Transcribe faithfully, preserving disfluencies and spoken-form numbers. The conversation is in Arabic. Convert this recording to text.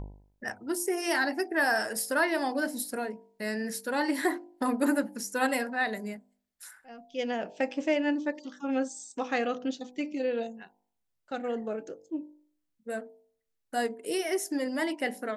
لأ بُصّي، هي على فكرة أستراليا موجودة في أستراليا، لإن أستراليا موجودة في أستراليا فعلًا يعني. أوكي، أنا فكفاية إن أنا فاكرة الخمس بحيرات، مش هافتكر قارات برضه. بالضبط. طيب إيه اسم الملكة الفرعونية